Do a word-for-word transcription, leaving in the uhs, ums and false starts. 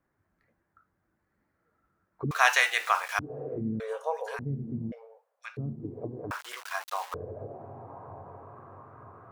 คุณลูกค้าใจเย็นก่อนนะครับโดยเฉพาะของมันที่ลูกค้าจอง